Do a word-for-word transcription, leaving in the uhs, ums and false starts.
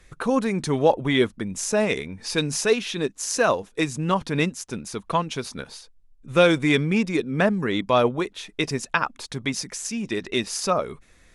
According to what we have been saying, sensation itself is not an instance of consciousness, though the immediate memory by which it is apt to be succeeded is so.